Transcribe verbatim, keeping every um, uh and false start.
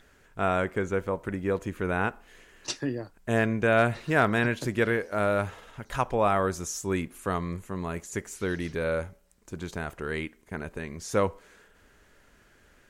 because uh, I felt pretty guilty for that. yeah. And uh, yeah, I managed to get a, a, a couple hours of sleep from, from like six thirty to, to just after eight kind of thing. So